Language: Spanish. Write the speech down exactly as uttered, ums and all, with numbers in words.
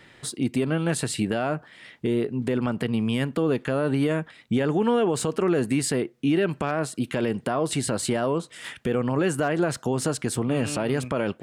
y tienen necesidad eh, del mantenimiento de cada día, y alguno de vosotros les dice, ir en paz y calentados y saciados, pero no les dais las cosas que son necesarias mm. para el